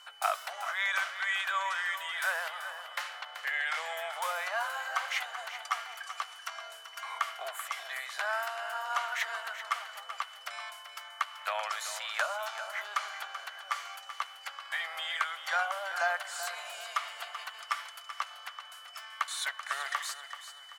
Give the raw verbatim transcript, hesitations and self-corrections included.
a bougé depuis dans l'univers et l'on voyage au fil des âges dans le sillage des mille galaxies. Ce que nous